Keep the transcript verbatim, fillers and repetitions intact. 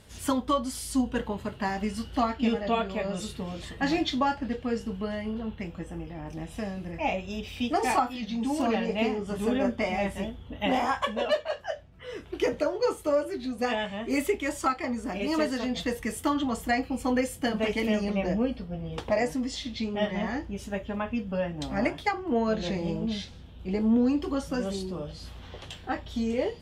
São todos super confortáveis, o toque e é maravilhoso. O toque é gostoso. A gente bota depois do banho, não tem coisa melhor, né, Sandra? É, e fica... Não sofre de insônia, né? Quem usa Sandra Tese. Né? É. Né? Porque é tão gostoso de usar. Uhum. Esse aqui é só a camisolinha, mas é a gente fez questão de mostrar em função da estampa, da que é linda. É muito bonito. Parece um vestidinho, uhum. né? Isso daqui é uma ribana. Olha que amor, ele gente. É... Ele é muito gostosinho. Gostoso. Aqui...